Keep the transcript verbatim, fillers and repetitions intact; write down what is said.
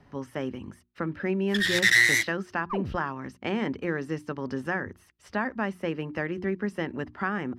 savings. From premium gifts to show-stopping flowers and irresistible desserts, start by saving thirty-three percent with Prime